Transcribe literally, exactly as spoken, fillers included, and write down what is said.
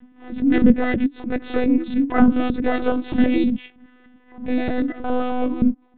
Some of the guys mixing, some brown guys on stage, and, um,